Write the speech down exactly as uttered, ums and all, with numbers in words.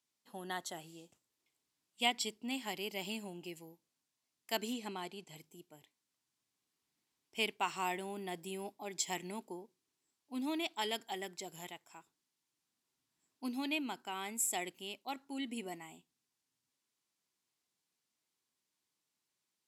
होना चाहिए, या जितने हरे रहे होंगे वो कभी हमारी धरती पर। फिर पहाड़ों, नदियों और झरनों को उन्होंने अलग अलग जगह रखा। उन्होंने मकान, सड़कें और पुल भी बनाए।